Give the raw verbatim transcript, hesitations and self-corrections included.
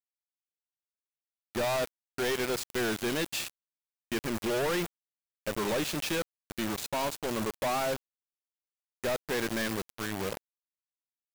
God created us to bear his image, give him glory, have a relationship, be responsible. Number five, God created man with free will.